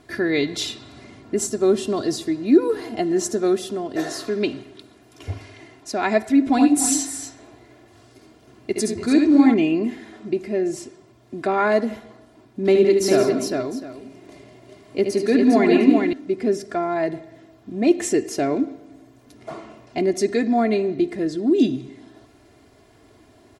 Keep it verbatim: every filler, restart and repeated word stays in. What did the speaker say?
courage. This devotional is for you, and this devotional is for me. So I have three points. It's a good morning because God made it so. It's a good morning because God makes it so. And it's a good morning because we